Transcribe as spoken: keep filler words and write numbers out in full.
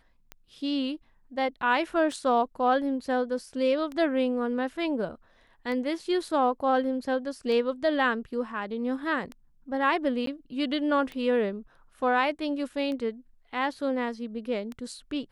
He that I first saw called himself the slave of the ring on my finger, and this you saw called himself the slave of the lamp you had in your hand. But I believe you did not hear him, for I think you fainted as soon as he began to speak.